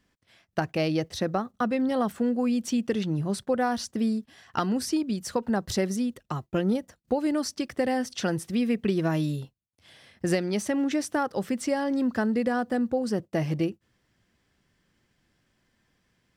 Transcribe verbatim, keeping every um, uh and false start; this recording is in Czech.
Také je třeba, aby měla fungující tržní hospodářství a musí být schopna převzít a plnit povinnosti, které z členství vyplývají. Země se může stát oficiálním kandidátem pouze tehdy,